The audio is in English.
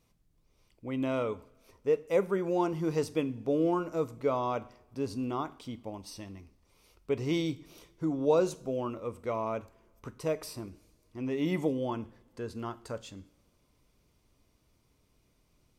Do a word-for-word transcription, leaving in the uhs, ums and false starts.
We know that everyone who has been born of God does not keep on sinning, but he who was born of God protects him, and the evil one does not touch him.